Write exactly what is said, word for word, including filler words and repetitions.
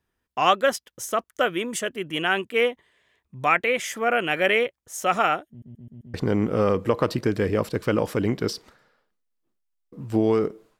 आगस्ट् सप्तविंशतिदिनाङ्के बाटेश्वरनगरे सः einen äh, Blogartikel, der hier auf der Quelle auch verlinkt ist, wo